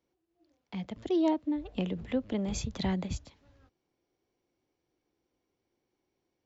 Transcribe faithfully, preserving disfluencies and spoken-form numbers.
Это приятно, я люблю приносить радость.